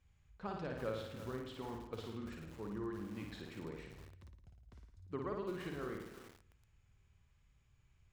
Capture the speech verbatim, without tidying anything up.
Contact us to brainstorm a solution for your unique situation. The revolutionary